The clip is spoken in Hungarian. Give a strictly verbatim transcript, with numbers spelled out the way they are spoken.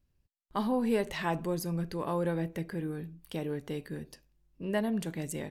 A hóhélt hátborzongató aura vette körül, kerülték őt. De nem csak ezért.